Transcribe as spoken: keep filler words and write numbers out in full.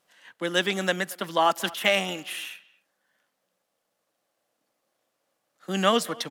We're living in the midst of lots of change. Who knows what tomorrow